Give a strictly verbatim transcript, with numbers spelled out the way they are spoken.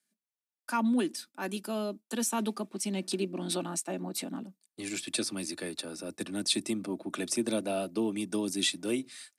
cam mult. Adică trebuie să aducă puțin echilibru în zona asta emoțională. Nici nu știu ce să mai zic aici. S-a terminat și timpul cu clepsidra, dar două mii douăzeci și doi